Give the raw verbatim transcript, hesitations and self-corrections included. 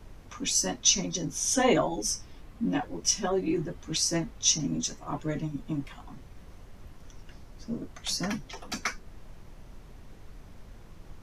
percent change in sales, and that will tell you the percent change of operating income. So the percent